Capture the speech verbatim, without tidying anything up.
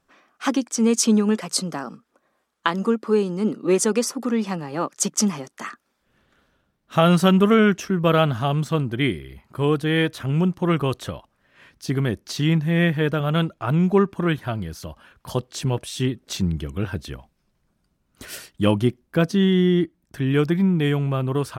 하객진의 진용을 갖춘 다음 안골포에 있는 외적의 소굴을 향하여 직진하였다. 한산도를 출발한 함선들이 거제의 장문포를 거쳐 지금의 진해에 해당하는 안골포를 향해서 거침없이 진격을 하죠. 여기까지 들려드린 내용만으로